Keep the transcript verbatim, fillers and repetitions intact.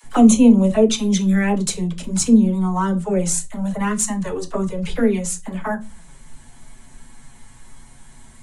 Fantine, without changing her attitude, continued in a loud voice and with an accent that was both imperious and hard.